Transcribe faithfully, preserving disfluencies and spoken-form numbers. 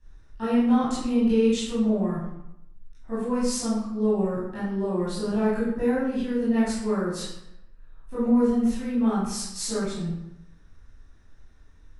I am not to be engaged for more." Her voice sunk lower and lower so that I could barely hear the next words. "For more than three months, certain."